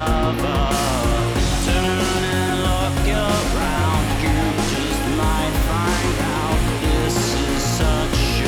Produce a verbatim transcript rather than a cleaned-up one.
Such